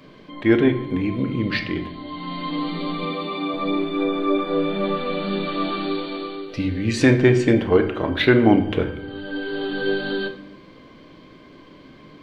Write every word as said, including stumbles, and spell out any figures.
direkt neben ihm steht. Die Wiesente sind heute ganz schön munter.